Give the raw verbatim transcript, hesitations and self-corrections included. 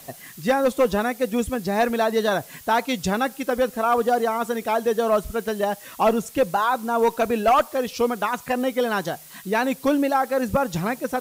जी हाँ दोस्तों, झनक के जूस में जहर मिला दिया जा रहा है ताकि झनक की तबीयत खराब हो जाए और यहाँ से निकाल दिया जाए और हॉस्पिटल चल जाए और उसके बाद ना वो कभी लौट कर इस शो में डांस करने के लिए ना जाए। यानी कुल मिलाकर इस बार झनक के साथ